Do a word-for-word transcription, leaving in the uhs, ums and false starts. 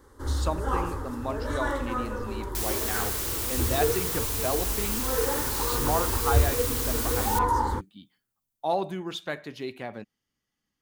something the Montreal Canadiens need right now, and that's a developing, smart, high I Q center behind Nick Suzuki. All due respect to Jake Evans.